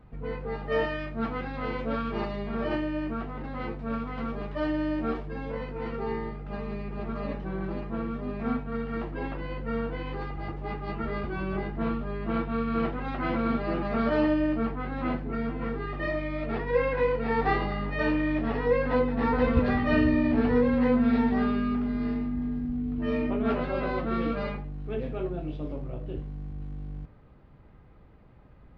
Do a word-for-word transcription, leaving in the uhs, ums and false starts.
Quantos quando menos são dobrados?